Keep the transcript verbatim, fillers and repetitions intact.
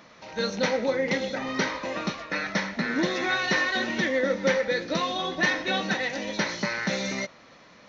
There's no way back. Move right out of here, baby. Go on, pack your bags.